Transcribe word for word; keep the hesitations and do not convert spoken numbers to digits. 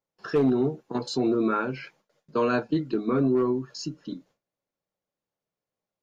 Prénom en son hommage dans la ville de Monroe City.